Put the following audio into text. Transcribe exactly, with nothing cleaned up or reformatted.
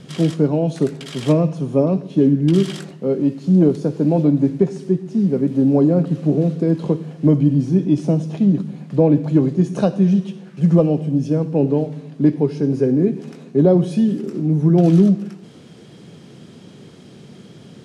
conférence vingt vingt qui a eu lieu euh, et qui euh, certainement donne des perspectives avec des moyens qui pourront être mobilisés et s'inscrire dans les priorités stratégiques du gouvernement tunisien pendant les prochaines années. Et là aussi, nous voulons, nous,